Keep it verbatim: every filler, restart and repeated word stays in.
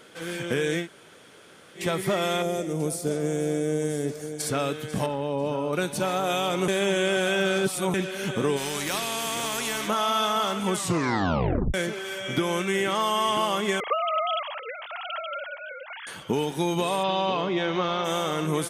ای کفن حسین صد پاره تن حسین رویای من حسین دنیای عقبای من حسین